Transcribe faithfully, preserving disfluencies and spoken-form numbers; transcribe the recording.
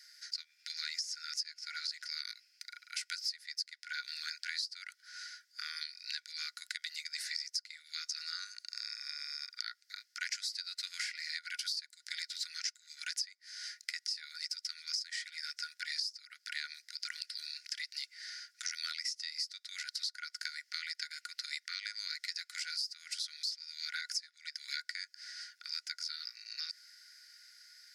To bola inscenácia, ktorá vznikla špecificky pre online priestor a nebola ako keby nikdy fyzicky uvádzaná. A, a prečo ste do toho šli, hej, prečo ste kúpili túto mačku vo vreci, keď oni to tam vlastne šili na ten priestor priamo pod rondlom tri dni. Akože mali ste istotu, že to skrátka vypáli tak, ako to vypálilo, aj keď akože z toho, čo som sledoval, reakcie boli dvojaké, ale tak za, na